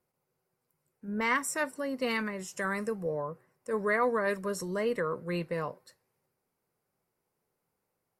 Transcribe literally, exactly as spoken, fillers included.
Massively damaged during the war, the railroad was later rebuilt.